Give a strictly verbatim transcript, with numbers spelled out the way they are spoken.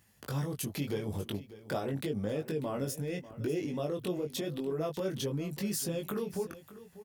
ઘરો ચૂકી ગયું હતું કારણ કે મેં તે માણસને બે ઇમારતો વચ્ચે દોરડા પર જમીનથી સેંકડો ફૂટ